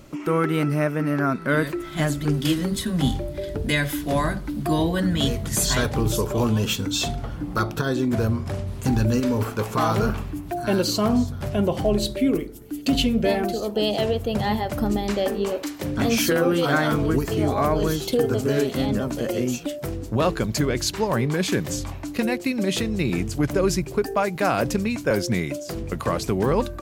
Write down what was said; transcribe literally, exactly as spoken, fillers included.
Authority in heaven and on earth has been given to me. Therefore, go and make disciples of all nations, baptizing them in the name of the Father, and the Son, and the Holy Spirit, teaching them to obey everything I have commanded you. And surely I am with you always to the very end of the age. Welcome to Exploring Missions, connecting mission needs with those equipped by God to meet those needs across the world